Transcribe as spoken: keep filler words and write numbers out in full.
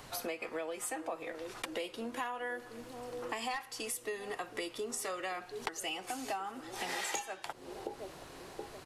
Let's make it really simple here. Baking powder, a half teaspoon of baking soda, xanthan gum, and this is a